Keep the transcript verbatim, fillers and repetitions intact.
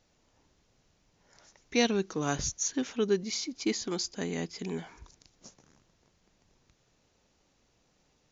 первый класс цифры до десяти самостоятельно